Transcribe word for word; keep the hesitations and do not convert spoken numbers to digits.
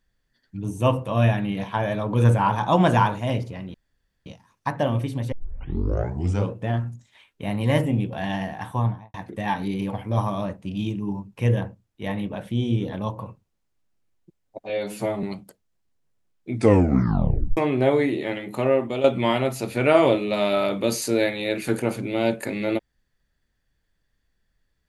بالظبط اه، يعني ح- لو جوزها زعلها او ما زعلهاش يعني، حتى لو مفيش مشاكل جوزها وبتاع، يعني لازم يبقى اخوها معاها بتاع، يروح لها تجيله كده، يعني يبقى في علاقة. ايوه فاهمك. انت اصلا ناوي يعني مقرر بلد معينة تسافرها، ولا بس يعني الفكرة في دماغك ان انا